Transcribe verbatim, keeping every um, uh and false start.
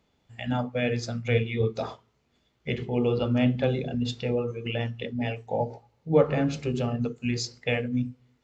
Anapharism really hota. It follows a mentally unstable vigilante male cop who attempts to join the police academy